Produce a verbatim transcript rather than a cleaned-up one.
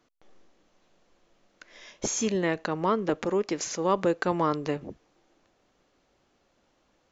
Сильная команда против слабой команды.